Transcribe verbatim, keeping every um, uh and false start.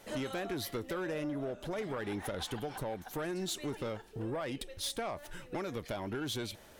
The event is the third annual playwriting festival called Friends with the Right Stuff. One of the founders is